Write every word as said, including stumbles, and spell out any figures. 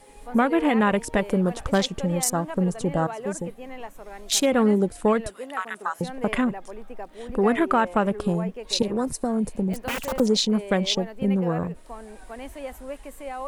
Margaret had not expected much pleasure to herself from Mister Bell's visit. She had only looked forward to it on her father's account. But when her godfather came, she at once fell into the most position of friendship in the world.